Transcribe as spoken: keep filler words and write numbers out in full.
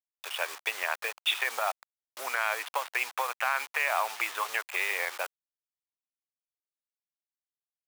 sociali impegnate. Ci sembra una risposta importante a un bisogno che è andato